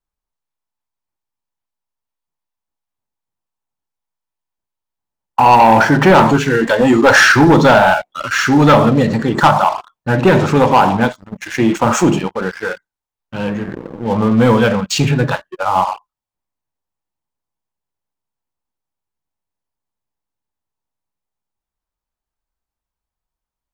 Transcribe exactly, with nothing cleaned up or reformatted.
哦，是这样，就是感觉有个实物在，呃实物在我们面前可以看到，但是电子书的话，里面可能只是一串数据，或者是，呃，这我们没有那种亲身的感觉啊。